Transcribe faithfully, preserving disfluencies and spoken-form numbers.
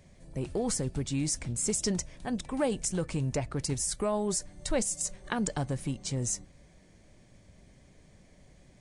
They also produce consistent and great-looking decorative scrolls, twists and other features.